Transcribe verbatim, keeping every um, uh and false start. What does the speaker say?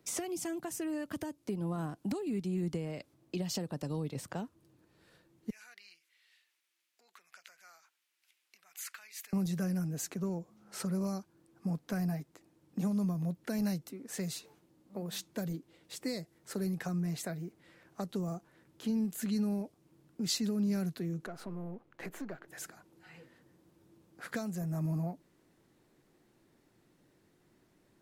被災に参加する方っていうのはどういう理由でいらっしゃる方が多いですか？やはり多くの方が今使い捨ての時代なんですけど、それはもったいないって、日本の馬はもったいないという精神を知ったりしてそれに感銘したり、あとは金継ぎの後ろにあるというかその哲学ですか、はい、不完全なもの